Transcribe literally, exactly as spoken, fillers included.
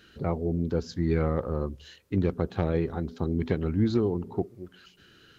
darum, dass wir äh, in der Partei anfangen mit der Analyse und gucken,